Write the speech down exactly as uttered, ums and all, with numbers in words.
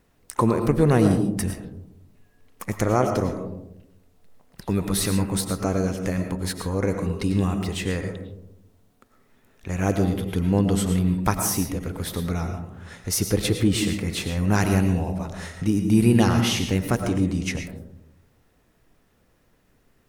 come è proprio una hit. E tra l'altro, come possiamo constatare dal tempo che scorre, continua a piacere. Le radio di tutto il mondo sono impazzite per questo brano e si percepisce che c'è un'aria nuova, di, di rinascita. Infatti lui dice: